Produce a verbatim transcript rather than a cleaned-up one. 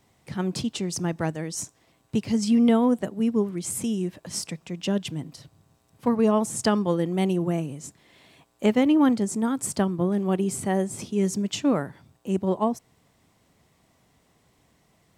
Come, teachers, my brothers, because you know that we will receive a stricter judgment. For we all stumble in many ways. If anyone does not stumble in what he says, he is mature, able also